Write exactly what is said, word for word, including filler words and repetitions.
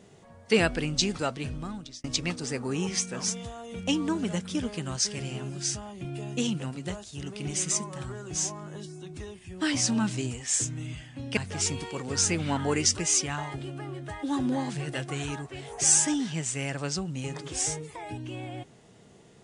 Tem aprendido a abrir mão de sentimentos egoístas em nome daquilo que nós queremos e em nome daquilo que necessitamos. Mais uma vez, que sinto por você um amor especial, um amor verdadeiro, sem reservas ou medos.